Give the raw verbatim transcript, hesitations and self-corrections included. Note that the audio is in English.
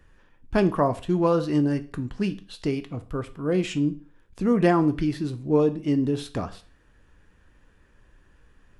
Pencroft, who was in a complete state of perspiration, threw down the pieces of wood in disgust.